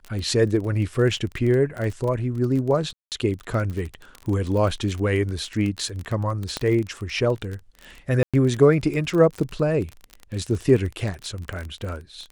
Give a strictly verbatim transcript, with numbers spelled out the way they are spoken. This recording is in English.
I said that when he first appeared, I thought he really was an escaped convict who had lost his way in the streets and come on the stage for shelter, and that he was going to interrupt the play, as the theater cat sometimes does.